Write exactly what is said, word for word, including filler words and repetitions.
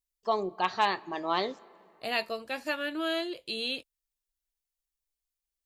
¿Con caja manual? Era con caja manual y